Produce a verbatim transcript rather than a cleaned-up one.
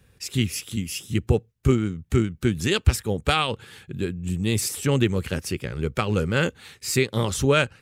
Ce qui, ce qui, ce qui est pas peu, peu, peu dire parce qu'on parle de, d'une institution démocratique. Hein. Le Parlement, c'est en soi